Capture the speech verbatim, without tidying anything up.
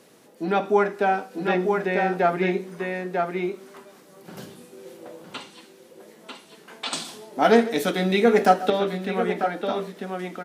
Una puerta, una de, puerta de, de abrir, de, de abrir. ¿Vale? Eso te indica que está todo el sistema bien conectado.